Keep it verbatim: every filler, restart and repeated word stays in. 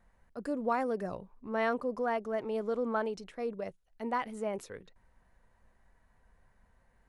A good while ago, my Uncle Glegg lent me a little money to trade with, and that has answered.